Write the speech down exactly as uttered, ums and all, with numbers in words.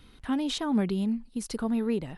Connie Shelmerdine used to call me Rita.